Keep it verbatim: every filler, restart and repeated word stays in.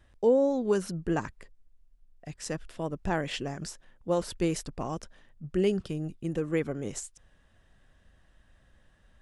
All was black, except for the parish lamps, well spaced apart, blinking in the river mist.